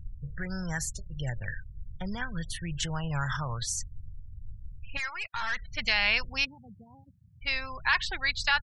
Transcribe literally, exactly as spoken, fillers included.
bringing us together. And now let's rejoin our hosts. Here we are today. We have a guest who actually reached out